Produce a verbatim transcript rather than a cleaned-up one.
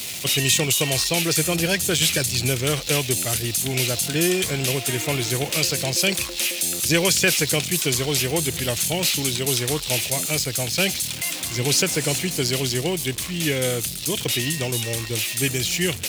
Notre émission Nous sommes ensemble, c'est en direct jusqu'à dix-neuf heures, heure de Paris. Pour nous appeler, un numéro de téléphone le zéro un cinquante-cinq zéro sept cinquante-huit zéro zéro depuis la France ou le zéro zéro trente-trois un cinquante-cinq zéro sept cinquante-huit zéro zéro depuis euh, d'autres pays dans le monde. Vous pouvez bien sûr